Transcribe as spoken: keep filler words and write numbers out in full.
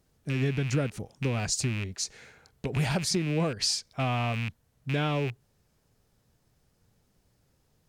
They've been dreadful the last two weeks. But we have seen worse. Um, now,